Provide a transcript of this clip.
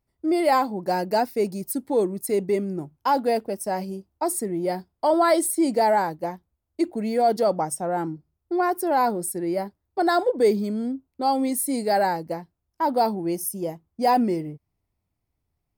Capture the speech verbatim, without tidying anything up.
mmiri ahụ ga-agafe gị tupu o rute ebe m nọ. Agụ ekwetaghị. Ọ sịrị ya, ọnwa isii gara aga i kwuru ihe ọjọọ gbasara m. Nwa atụrụ ahụ sịrị ya, mana amụbeghị m n'ọnwa isii gara aga. Agụ ahụ wee sị ya, ya mere